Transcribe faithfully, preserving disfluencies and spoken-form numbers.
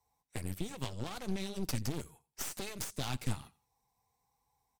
And if you have a lot of mailing to do, Stamps dot com.